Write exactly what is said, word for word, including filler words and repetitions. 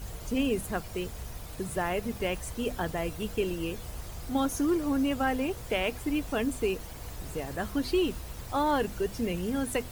مجھے اس ہفتے زائد ٹیکس کی ادائیگی کے لیے موصول ہونے والے ٹیکس ری فنڈ سے زیادہ خوشی اور کچھ نہیں ہو سکتی۔